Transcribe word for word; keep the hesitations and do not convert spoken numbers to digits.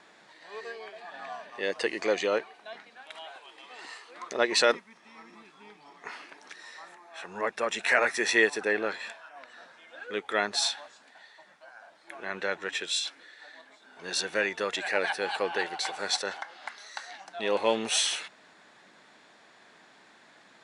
Yeah, take your gloves out. Like you said, some right dodgy characters here today. Look, Luke Grant's Grandad Richards. And there's a very dodgy character called David Sylvester. Neil Holmes.